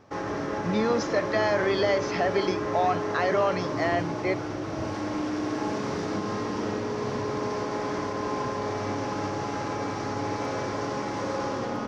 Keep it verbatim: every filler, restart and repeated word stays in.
New satire relies heavily on irony and it